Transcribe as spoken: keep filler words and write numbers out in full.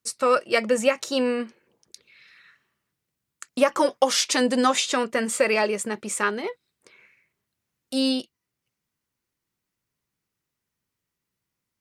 to jakby z jakim, jaką oszczędnością ten serial jest napisany. I